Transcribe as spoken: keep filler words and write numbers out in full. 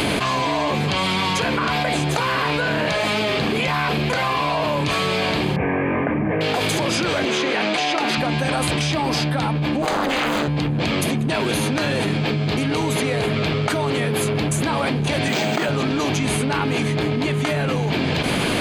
Czy mam być twardy jak bruk? Otworzyłem się jak książka, teraz książka płonie. Dźwignęły sny, iluzje, koniec. Znałem kiedyś wielu ludzi, znam ich niewielu.